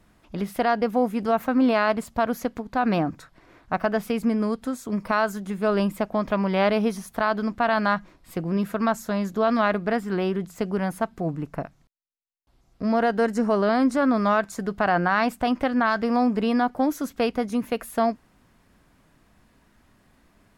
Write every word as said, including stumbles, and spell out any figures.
ele será devolvido a familiares para o sepultamento. A cada seis minutos, um caso de violência contra a mulher é registrado no Paraná, segundo informações do Anuário Brasileiro de Segurança Pública. Um morador de Rolândia, no norte do Paraná, está internado em Londrina com suspeita de infecção